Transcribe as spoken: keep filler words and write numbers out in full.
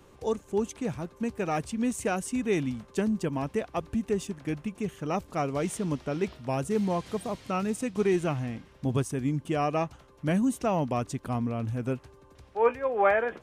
और फौज के हक में कराची में सियासी रैली। चंद जमातें अब भी दहशतगर्दी के खिलाफ कार्रवाई से मुतालिक वाज़ेह मौक़िफ़ अपनाने से गुरेज़ा हैं। मुबस्सिरीन की आरा। मैं हूँ इस्लामाबाद से कामरान हैदर। Polio virus